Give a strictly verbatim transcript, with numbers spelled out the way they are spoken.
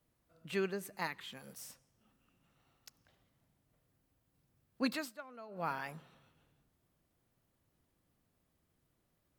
Judah's actions. We just don't know why.